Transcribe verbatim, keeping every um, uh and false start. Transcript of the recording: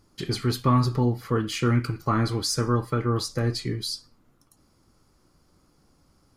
is responsible for ensuring compliance with several federal statutes.